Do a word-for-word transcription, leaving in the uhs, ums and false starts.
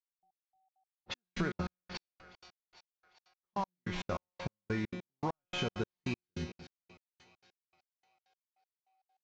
Just relax. Calm yourself from the rush of the evening.